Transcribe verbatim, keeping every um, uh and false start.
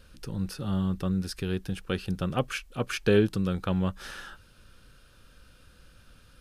und äh, dann das Gerät entsprechend dann abstellt und dann kann man